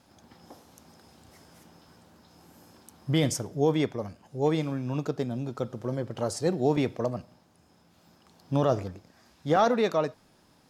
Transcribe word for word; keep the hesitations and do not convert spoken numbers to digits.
B answer ஓவிய புலவன். ஓவிய நூலின் நுணுக்கத்தை நன்கு கற்று புலமை பெற்ற ஆசிரியர் ஓவிய புலவன். நூறாவது கேள்வி. யாருடைய கால